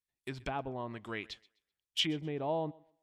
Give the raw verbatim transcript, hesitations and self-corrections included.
is Babylon the Great. She has made all